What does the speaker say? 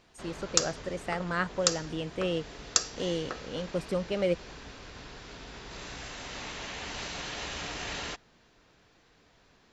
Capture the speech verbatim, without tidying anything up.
si eso te va a estresar más por el ambiente eh, en cuestión que me de